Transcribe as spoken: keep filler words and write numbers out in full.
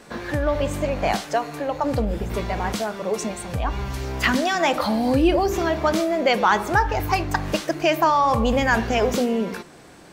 클롭 있을 때였죠. 클롭 감독님 있을 때 마지막으로 우승했었네요. 작년에 거의 우승할 뻔했는데 마지막에 살짝 삐끗해서 미넨한테 우승